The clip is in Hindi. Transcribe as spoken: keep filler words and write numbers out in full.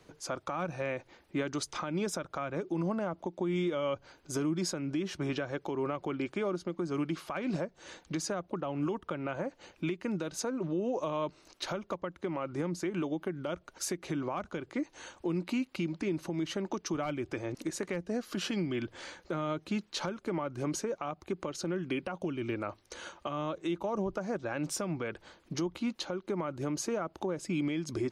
सरकार है या जो स्थानीय सरकार है उन्होंने आपको कोई ज़रूरी संदेश भेजा है कोरोना को लेके और उसमें कोई ज़रूरी फाइल है जिसे आपको डाउनलोड करना है, लेकिन दरअसल वो छल कपट के माध्यम से लोगों के डर से खिलवाड़ करके उनकी कीमती इन्फॉर्मेशन को चुरा लेते हैं। इसे कहते हैं फिशिंग मेल की छल के माध्यम से आपके पर्सनल डेटा को ले लेना। एक और होता है रैंसमवेयर, जो कि छल के माध्यम से आपको ऐसी ईमेल्स भेज